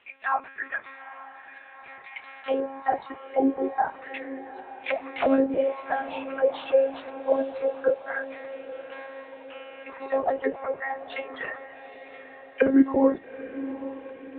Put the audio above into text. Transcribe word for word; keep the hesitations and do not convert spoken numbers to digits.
Every chord